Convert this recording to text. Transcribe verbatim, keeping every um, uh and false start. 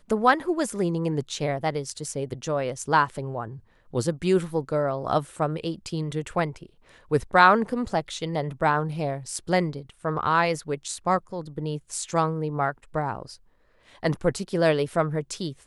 The one who was leaning in the chair, that is to say the joyous, laughing one, was a beautiful girl of from eighteen to twenty, with brown complexion and brown hair, splendid, from eyes which sparkled beneath strongly marked brows, and particularly from her teeth,